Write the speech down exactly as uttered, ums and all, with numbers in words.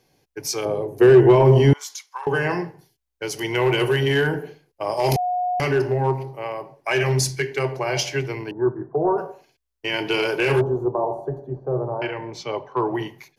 It's a very well-used program. As we note every year, uh, almost one hundred more uh, items picked up last year than the year before, and uh, it averages about sixty-seven items uh, per week.